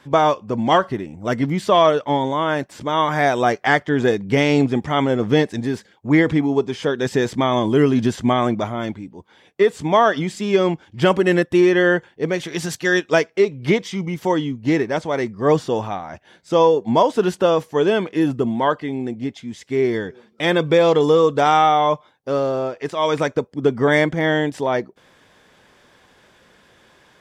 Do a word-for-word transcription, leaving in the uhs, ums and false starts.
about the marketing. Like if you saw it online, Smile had like actors at games and prominent events and just weird people with the shirt that said Smile on, literally just smiling behind people. It's smart. You see them jumping in the theater. It makes sure it's a scary, like it gets you before you get it. That's why they grow so high. So most of the stuff for them is the marketing to get you scared. Annabelle, the little doll. Uh, it's always like the the grandparents, like